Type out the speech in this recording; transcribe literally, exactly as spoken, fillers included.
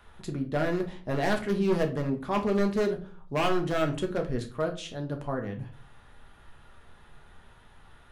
to be done, and after he had been complimented, Long John took up his crutch and departed.